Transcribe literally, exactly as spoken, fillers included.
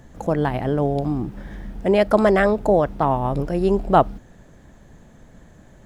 คนหลายอารมณ์อันเนี้ยก็มานั่งโกรธต่อมันก็ยิ่งแบบ